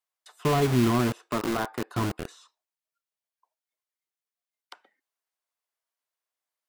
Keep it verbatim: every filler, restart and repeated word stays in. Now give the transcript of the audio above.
Fly north but lack a compass.